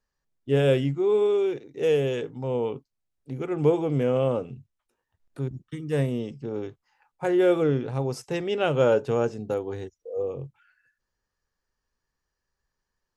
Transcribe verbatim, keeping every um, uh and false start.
예, 이거에 뭐 이거를 먹으면 그 굉장히 그 활력을 하고 스태미나가 좋아진다고 해서